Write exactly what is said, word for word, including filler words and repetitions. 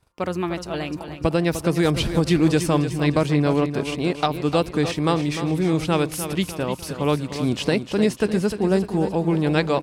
porozmawiać o lęku. Badania wskazują, że młodzi ludzie są najbardziej neurotyczni, a w dodatku, jeśli mamy, jeśli mówimy już nawet stricte o psychologii klinicznej, to niestety zespół lęku ogólnionego